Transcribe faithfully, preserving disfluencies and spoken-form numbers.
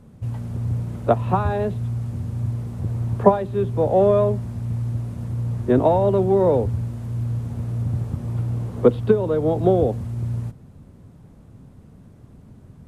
the highest prices for oil in all the world. But still they want more.